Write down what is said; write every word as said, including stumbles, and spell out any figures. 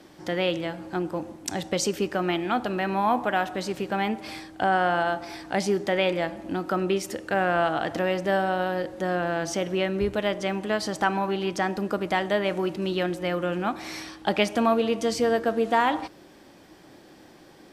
d'ella, específicament, no? També Maó, però específicament a Ciutadella, que hem vist que a través de Airbnb, per exemple, s'està mobilitzant un capital de divuit milions d'euros. Aquesta mobilització de capital